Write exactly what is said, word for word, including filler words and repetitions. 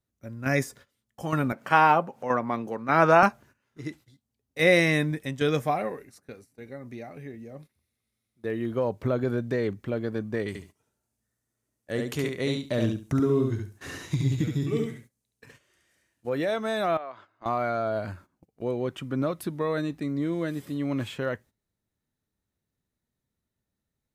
a nice corn on the cob or a mangonada, and enjoy the fireworks because they're gonna be out here, yo. There you go, plug of the day, plug of the day, A K A El Plug. Well, yeah, man. Uh, uh, what what you been up to, bro? Anything new? Anything you want to share?